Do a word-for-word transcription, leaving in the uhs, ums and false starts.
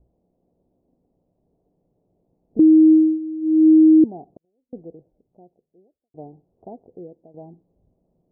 Розыгрыш как этого, как этого.